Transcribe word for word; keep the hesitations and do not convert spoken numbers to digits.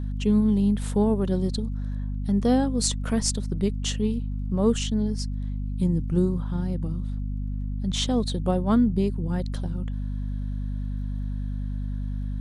June leaned forward a little, and there was the crest of the big tree, motionless in the blue high above, and sheltered by one big white cloud.